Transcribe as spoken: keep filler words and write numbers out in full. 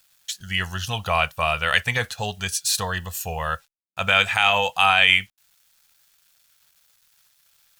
the original Godfather. I think I've told this story before about how I